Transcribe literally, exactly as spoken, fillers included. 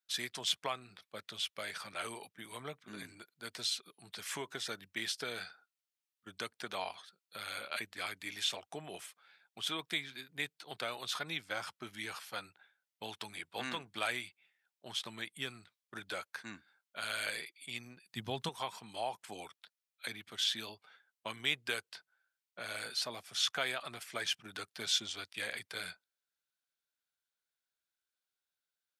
so het ons plan wat ons by gaan hou op die oomblik, mm. en dit is om te fokus dat die beste produkte daar uh, uit die dealie sal kom, of ons wil ook nie, net onthou, ons gaan nie wegbeweeg van biltong nie. Biltong mm. bly ons nommer een produk, mm. uh, en die biltong gaan gemaak word uit die perseel, maar met dit uh, sal daar verskeie ander vleisprodukte, soos wat jy uit 'n